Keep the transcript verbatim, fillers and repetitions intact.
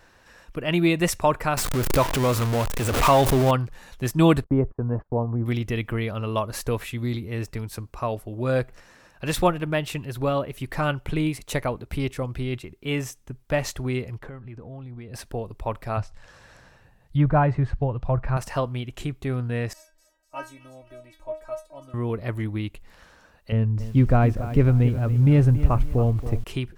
But anyway, this podcast with Doctor Rosalind Watt is a powerful one. There's no debates in this one. We really did agree on a lot of stuff. She really is doing some powerful work. I just wanted to mention as well, if you can, please check out the Patreon page. It is the best way and currently the only way to support the podcast. You guys who support the podcast help me to keep doing this. As you know, I'm doing these podcasts on the road every week. And you guys are giving me an amazing platform to keep